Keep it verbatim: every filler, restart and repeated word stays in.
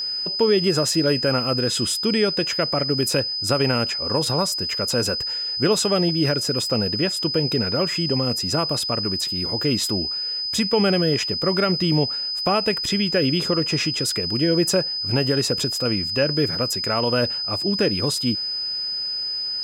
Odpovědi zasílejte na adresu studio tečka pardubice zavináč rozhlas tečka cé zet. Vylosovaný výherce dostane dvě vstupenky na další domácí zápas pardubických hokejistů. Připomeneme ještě program týmu. V pátek přivítají Východočeši České Budějovice, v neděli se představí v derby v Hradci Králové a v úterý hostí